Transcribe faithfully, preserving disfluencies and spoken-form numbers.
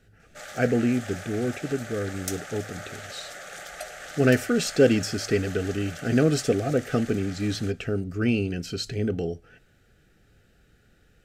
I believed the door to the garden would open to us. When I first studied sustainability, I noticed a lot of companies using the term green and sustainable